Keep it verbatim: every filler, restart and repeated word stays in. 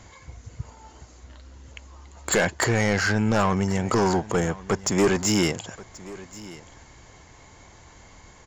Какая жена у меня глупая, подтверди это.